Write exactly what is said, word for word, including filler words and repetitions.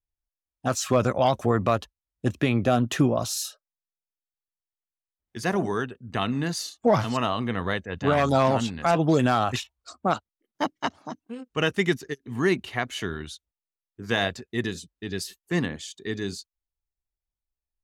That's rather awkward, but it's being done to us. Is that a word? Doneness? Well, I wanna, I'm going to write that down. Well, no, doneness. Probably not. But I think it's, it really captures that it is, it is finished. It is,